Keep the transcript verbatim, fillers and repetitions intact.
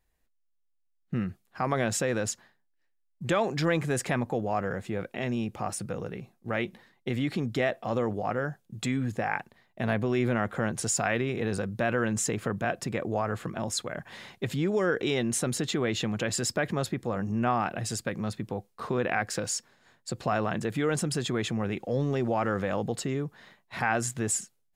Hmm, how am I going to say this? Don't drink this chemical water if you have any possibility, right? If you can get other water, do that. And I believe in our current society, it is a better and safer bet to get water from elsewhere. If you were in some situation, which I suspect most people are not, I suspect most people could access supply lines. If you're in some situation where the only water available to you has this